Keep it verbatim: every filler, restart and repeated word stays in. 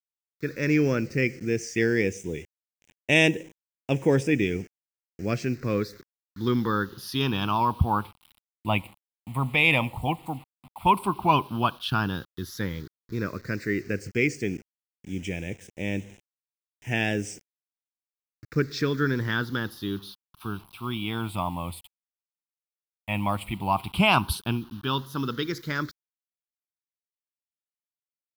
Can anyone take this seriously? And, of course, they do. Washington Post, Bloomberg, C N N all report, like, verbatim, quote for quote for quote, what China is saying. You know, a country that's based in eugenics and has put children in hazmat suits for three years almost and marched people off to camps and built some of the biggest camps